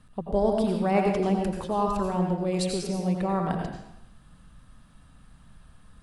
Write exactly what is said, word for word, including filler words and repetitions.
A bulky, ragged length of cloth around the waist was the only garment.